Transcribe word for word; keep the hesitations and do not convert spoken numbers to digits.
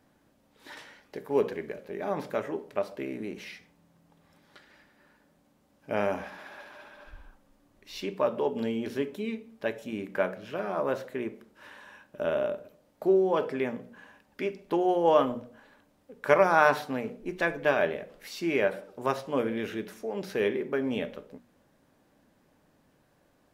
Так вот, ребята, я вам скажу простые вещи. Си-подобные языки, такие как JavaScript, Kotlin, Python, Красный и так далее, все в основе лежит функция либо метод.